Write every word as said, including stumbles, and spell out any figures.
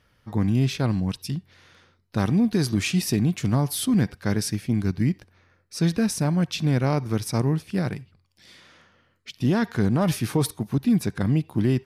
agoniei și al morții, dar nu dezlușise niciun alt sunet care să-i fi îngăduit să-și dea seama cine era adversarul fiarei. Știa că n-ar fi fost cu putință ca micul ei